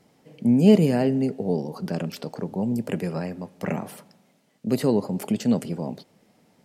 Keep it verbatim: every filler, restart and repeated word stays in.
Нереальный олух, даром что кругом непробиваемо прав. Быть олухом включено в его амплуа.